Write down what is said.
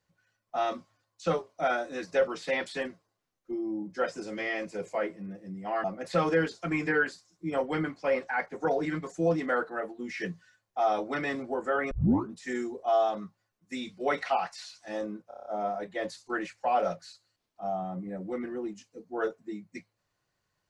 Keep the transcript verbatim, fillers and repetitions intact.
Um, so uh, there's Deborah Sampson, who dressed as a man to fight in the, in the army. Um, and so there's, I mean, there's, you know, women play an active role. Even before the American Revolution, uh, women were very important to um, the boycotts and uh, against British products. Um, you know, women really were the, the